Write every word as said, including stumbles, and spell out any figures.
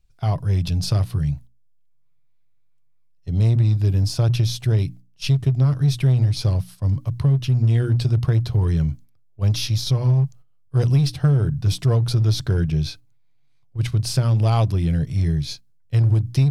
outrage and suffering. It may be that in such a strait she could not restrain herself from approaching nearer to the praetorium, whence she saw, or at least heard, the strokes of the scourges, which would sound loudly in her ears, and would deepen